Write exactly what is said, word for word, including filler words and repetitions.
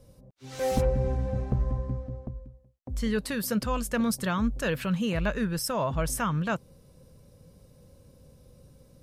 Tiotusentals demonstranter från hela U S A har samlat